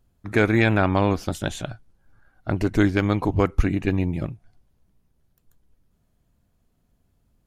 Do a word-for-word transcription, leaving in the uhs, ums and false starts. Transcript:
Gyrru yn aml wythnos nesaf, ond dydw i ddim yn gwybod pryd yn union.